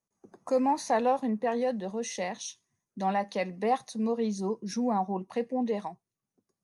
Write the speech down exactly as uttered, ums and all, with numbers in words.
Commence alors une période de recherche, dans laquelle Berthe Morisot joue un rôle prépondérant.